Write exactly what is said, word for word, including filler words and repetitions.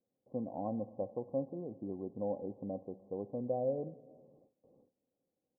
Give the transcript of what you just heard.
turn on the special cranker is the original asymmetric silicone diode.